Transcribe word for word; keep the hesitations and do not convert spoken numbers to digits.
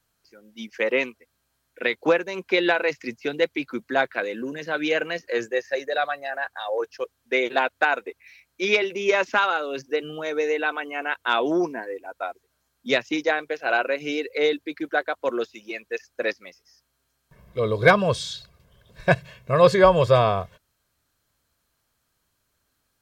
diferente. Recuerden que la restricción de pico y placa de lunes a viernes es de seis de la mañana a ocho de la tarde y el día sábado es de nueve de la mañana a una de la tarde. Y así ya empezará a regir el pico y placa por los siguientes tres meses. Lo logramos. No nos íbamos a...